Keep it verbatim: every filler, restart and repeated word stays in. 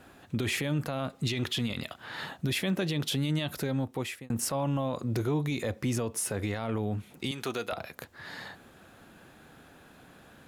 do święta dziękczynienia. Do święta dziękczynienia, któremu poświęcono drugi epizod serialu Into the Dark.